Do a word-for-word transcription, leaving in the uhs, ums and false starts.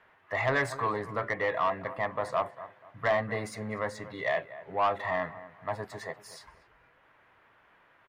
The Heller School is located on the campus of Brandeis University at Waltham, Massachusetts.